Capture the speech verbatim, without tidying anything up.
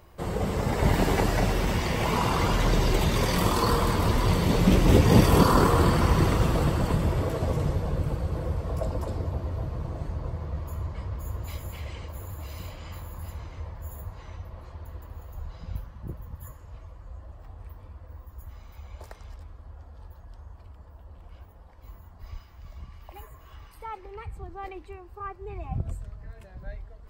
The next one's only during five minutes.